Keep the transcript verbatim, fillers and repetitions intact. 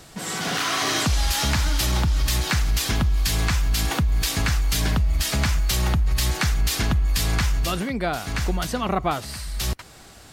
Doncs vinga, comencem el repàs.